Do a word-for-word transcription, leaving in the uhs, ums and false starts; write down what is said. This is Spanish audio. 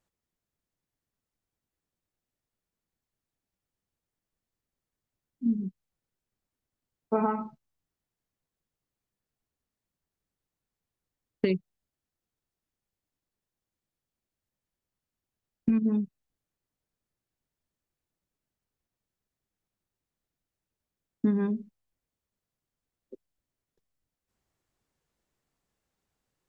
Ujú. Ajá, sí. Ujú. Ujú.